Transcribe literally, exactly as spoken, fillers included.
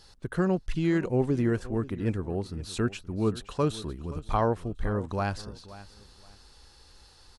The colonel peered over the earthwork at intervals and searched the woods closely with a powerful pair of glasses.